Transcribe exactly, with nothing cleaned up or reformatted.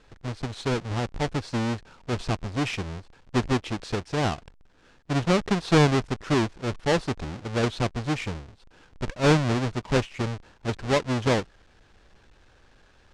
using certain hypotheses or suppositions with which it sets out. It is not concerned with the truth or falsity of those suppositions, but only with the question as to what result